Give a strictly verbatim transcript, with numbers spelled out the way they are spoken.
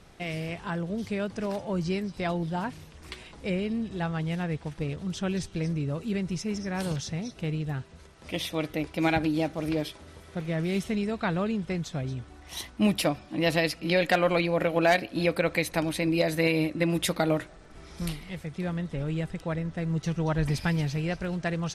Eh, algún que otro oyente audaz en la mañana de COPE. Un sol espléndido y veintiséis grados, ¿eh, querida? Qué suerte, qué maravilla, por Dios. Porque habíais tenido calor intenso allí. Mucho, ya sabes, yo el calor lo llevo regular y yo creo que estamos en días de, de mucho calor. Mm, efectivamente, hoy hace cuarenta en muchos lugares de España. Enseguida preguntaremos